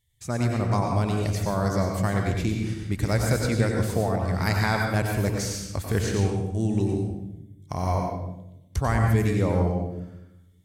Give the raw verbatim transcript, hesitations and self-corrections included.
It's not even about money as far as uh, trying to be cheap, because I've said to you guys before on here, I have Netflix, official, Hulu, uh, Prime Video,